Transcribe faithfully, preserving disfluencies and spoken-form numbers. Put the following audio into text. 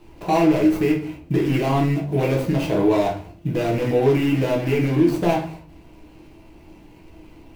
حال رئیس د ایران ولسمشر و د نوموړي له مړینې وروسته